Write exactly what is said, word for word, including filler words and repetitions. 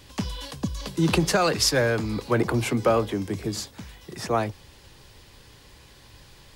You can tell it's um, when it comes from Belgium because it's like